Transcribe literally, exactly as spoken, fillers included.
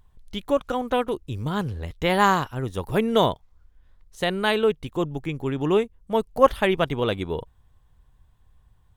Ticket কাউণ্টাৰটো ইমান লেতেৰা আৰু জঘন্য। চেন্নাইলৈ টিকট বুকিং কৰিবলৈ মই ক'ত শাৰী পাতিব লাগিব?